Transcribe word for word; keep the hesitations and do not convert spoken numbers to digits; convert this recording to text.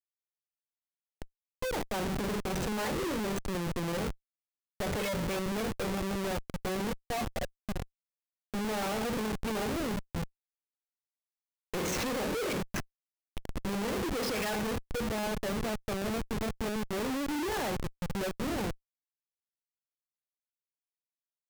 fala um podcast marido, assim, entendeu? Só que ele é bem, ele é melhor, bem forte. Não é algo que não é muito. Esse que é bem. Muito que chegar a você dar a tentação que você não vê em viagem.